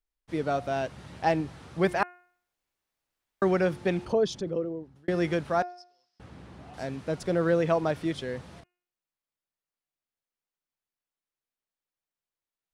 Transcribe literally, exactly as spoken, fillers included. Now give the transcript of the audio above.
happy about that. And without, would have been pushed to go to a really good private school, and that's going to really help my future.